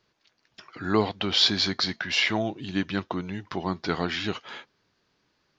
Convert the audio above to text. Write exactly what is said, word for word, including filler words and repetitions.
Lors de ses exécutions, il est bien connu pour interagir